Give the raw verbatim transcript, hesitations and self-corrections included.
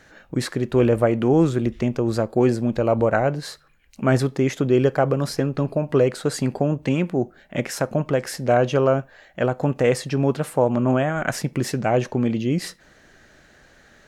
O escritor ele é vaidoso, ele tenta usar coisas muito elaboradas, mas o texto dele acaba não sendo tão complexo assim. Com o tempo é que essa complexidade ela, ela acontece de uma outra forma, não é a simplicidade como ele diz,